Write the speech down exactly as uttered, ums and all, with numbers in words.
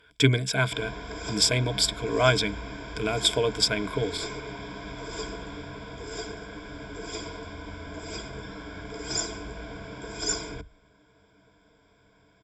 Two minutes after, and the same obstacle arising, the lads followed the same course.